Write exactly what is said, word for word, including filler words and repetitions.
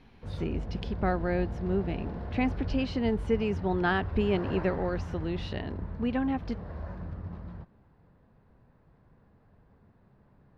To keep our roads moving. Transportation in cities will not be an either-or solution. We don't have to